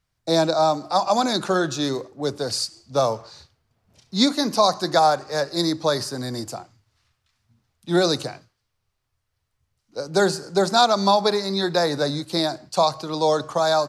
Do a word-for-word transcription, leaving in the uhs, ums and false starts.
And um, I, I want to encourage you with this, though. You can talk to God at any place and any time. You really can. There's, there's not a moment in your day that you can't talk to the Lord, cry out